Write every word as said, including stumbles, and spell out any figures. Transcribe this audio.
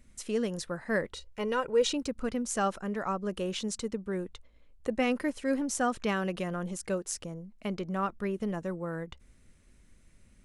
His feelings were hurt, and not wishing to put himself under obligations to the brute, the banker threw himself down again on his goatskin and did not breathe another word.